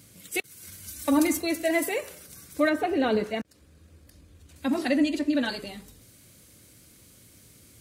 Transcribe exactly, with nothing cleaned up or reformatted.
अब हम इसको इस तरह से थोड़ा सा हिला लेते हैं। अब हम हरे धनिया की चटनी बना लेते हैं।